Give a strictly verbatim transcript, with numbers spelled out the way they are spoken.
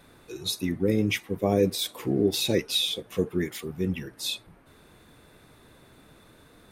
The range provides cool sites appropriate for vineyards.